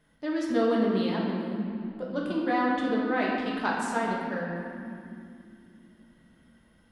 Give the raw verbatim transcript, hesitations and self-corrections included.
There was no one in the avenue, but looking round to the right he caught sight of her.